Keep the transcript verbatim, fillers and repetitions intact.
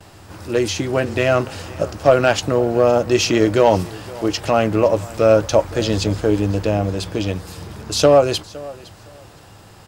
She went down at the Pau National uh, this year gone, which claimed a lot of uh, top pigeons, including the dam of this pigeon. So this